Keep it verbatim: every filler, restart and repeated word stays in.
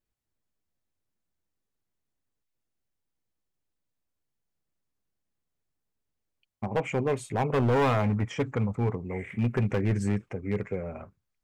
ما اعرفش والله، بس العمرة اللي هو يعني بيتشك الموتور، لو ممكن تغيير زيت، تغيير